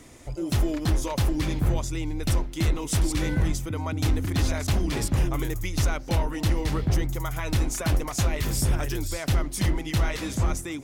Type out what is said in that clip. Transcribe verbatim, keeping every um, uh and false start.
All four walls are falling, fast lane in the top gear, no stalling. Race for the money in the finish line's coolest. I'm in the beachside bar in Europe, drinking my hand in sand in my sliders. I drink bare fam, too many riders, but I stay